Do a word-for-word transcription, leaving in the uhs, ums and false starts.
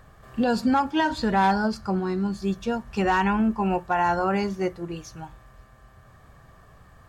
Los no clausurados, como hemos dicho, quedaron como paradores de turismo.